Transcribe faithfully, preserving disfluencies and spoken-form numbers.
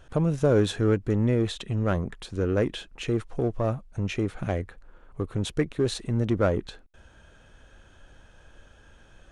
Some of those who had been nearest in rank to the late Chief Pauper and Chief Hag were conspicuous in the debate.